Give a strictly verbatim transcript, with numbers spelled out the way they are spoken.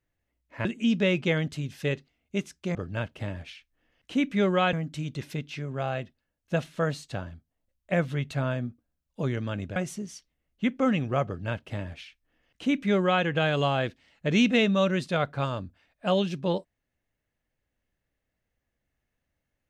With eBay Guaranteed Fit, it's guaranteed, not cash. Keep your ride guaranteed to fit your ride the first time, every time, or your money back. Prices? You're burning rubber, not cash. Keep your ride or die alive at ebay motors dot com. Eligible